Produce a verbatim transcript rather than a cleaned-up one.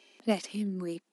Let him weep.